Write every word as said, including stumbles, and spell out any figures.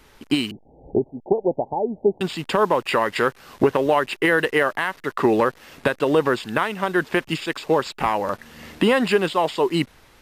E. It's equipped with a high-efficiency turbocharger with a large air-to-air aftercooler that delivers nine hundred fifty-six horsepower. The engine is also E